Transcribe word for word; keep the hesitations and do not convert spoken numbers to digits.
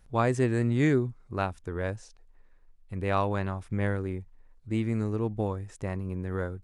"Wiser than you," laughed the rest, and they all went off merrily, leaving the little boy standing in the road.